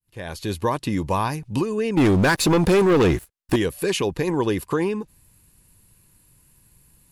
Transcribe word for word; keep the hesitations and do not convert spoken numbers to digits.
Cast is brought to you by Blue Emu Maximum Pain Relief, the official pain relief cream